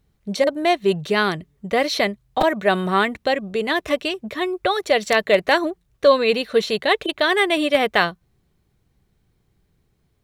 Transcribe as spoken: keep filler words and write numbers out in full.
जब मैं विज्ञान, दर्शन और ब्रह्मांड पर बिना थके घंटों चर्चा करता हूँ तो मेरी खुशी का ठिकाना नहीं रहता।